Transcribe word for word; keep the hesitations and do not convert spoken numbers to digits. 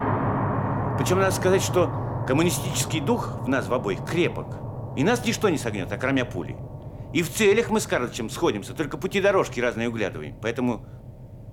Причем надо сказать, что коммунистический дух в нас в обоих крепок. И нас ничто не согнет, окромя пули. И в целях мы с Карлычем сходимся, только пути дорожки разные углядываем. Поэтому